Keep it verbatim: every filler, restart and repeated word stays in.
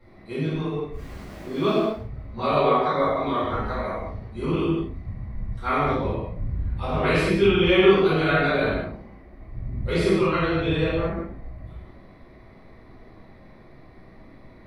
ఎందుకు? ఇదిగో మరో వర్కర్ రత్నం, మరో కంకర రత్నం. ఎవరు? అనంతపురం. అతను వైసీపీలో లేడు అని మీరు అంటారా? వైసీపీలో ఉన్నాడని తెలియజేయమండి.